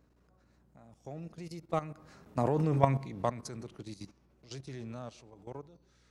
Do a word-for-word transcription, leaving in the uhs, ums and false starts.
Home Credit Bank, Народный банк и Банк Центр Кредит. Жители нашего города